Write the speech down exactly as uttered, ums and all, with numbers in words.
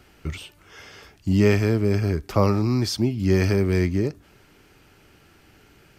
diyoruz. Y H V H. Tanrı'nın ismi Y H V G.